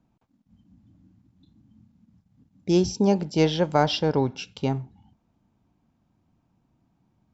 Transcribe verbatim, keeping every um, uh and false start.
песня где же ваши ручки